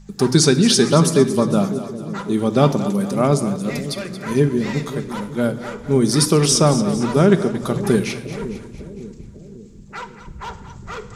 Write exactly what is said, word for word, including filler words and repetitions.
то ты садишься, и там стоит вода. И вода там бывает разная, да, там типа Эвиан, ну какая-то дорогая. Ну и здесь то же самое, ему дали как бы кортеж.